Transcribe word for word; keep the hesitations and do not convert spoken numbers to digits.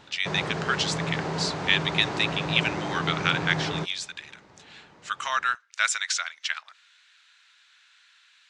they could purchase the cameras and begin thinking even more about how to actually use the data. For Carter, that's an exciting challenge.